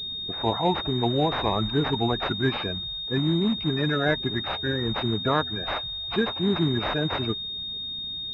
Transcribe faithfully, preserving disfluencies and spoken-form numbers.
for hosting the Warsaw Invisible Exhibition, a unique and interactive experience in the darkness, just using your senses of